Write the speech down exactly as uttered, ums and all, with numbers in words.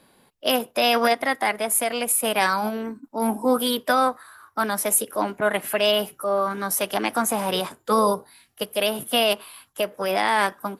Este, voy a tratar de hacerle, será un, un juguito, o no sé si compro refresco, no sé qué me aconsejarías tú, qué crees que, que pueda, con